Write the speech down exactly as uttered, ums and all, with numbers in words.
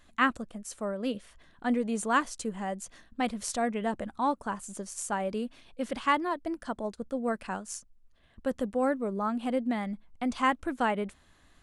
Applicants for relief under these last two heads might have started up in all classes of society if it had not been coupled with the workhouse. But the board were long-headed men and had provided